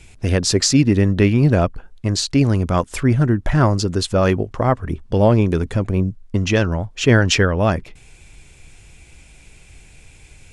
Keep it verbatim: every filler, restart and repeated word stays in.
They had succeeded in digging it up and stealing about three hundred pounds of this valuable property belonging to the company in general, share and share alike.